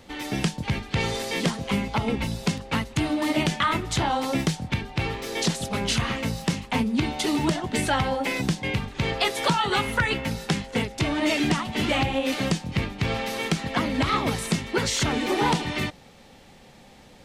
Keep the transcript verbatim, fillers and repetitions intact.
Young and old are doing it, I'm told. Just one try and you too will be sold. It's called a freak. They're doing it night and day. Allow us, we'll show you the way.